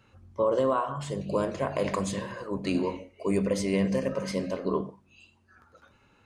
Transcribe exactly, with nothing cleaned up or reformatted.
Por debajo se encuentra el Consejo Ejecutivo, cuyo presidente representa al grupo.